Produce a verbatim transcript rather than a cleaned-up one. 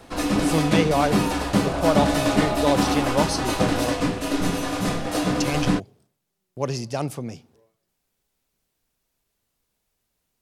For me, I will quite often view God's generosity as intangible. What has he done for me?